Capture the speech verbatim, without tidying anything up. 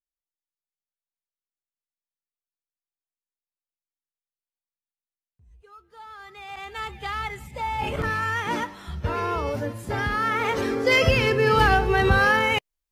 You're gone and I gotta stay high all the time to keep you off my mind.